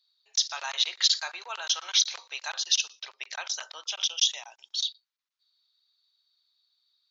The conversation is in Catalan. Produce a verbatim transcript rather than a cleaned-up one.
Bentònids pelàgics que viu a les zones tropicals i subtropicals de tots els oceans.